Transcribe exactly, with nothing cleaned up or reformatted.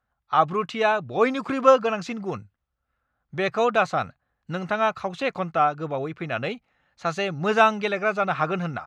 आब्रुथिया बयनिख्रुइबो गोनांसिन गुन। बेखौ दासान नोंथाङा खावसे घन्टा गोबावै फैनानै सासे मोजां गेलेग्रा जानो हागोन होन्ना।